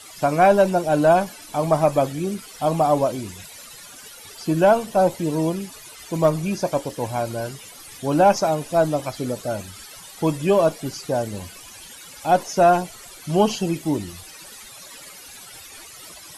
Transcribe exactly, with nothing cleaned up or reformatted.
Sa ngalan ng Allah, ang mahabagin, ang maawain. Silang kafirun, tumanggi sa katotohanan, wala sa angkan ng kasulatan, Hudyo at Kristiyano, at sa mushrikun.